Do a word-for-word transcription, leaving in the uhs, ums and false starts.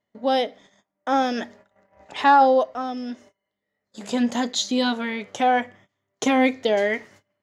what um how um you can touch the other char- character